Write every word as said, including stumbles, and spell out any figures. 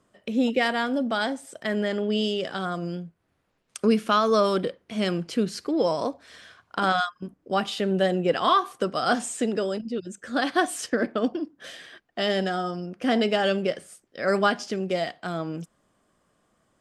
He got on the bus and then we um we followed him to school. Um, watched him then get off the bus and go into his classroom and um kind of got him get or watched him get um